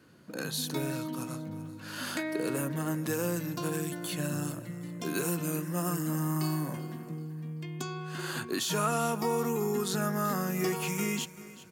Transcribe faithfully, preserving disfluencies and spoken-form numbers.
مثل قبل دل من دل بکن، دل من شب و روز من یکیش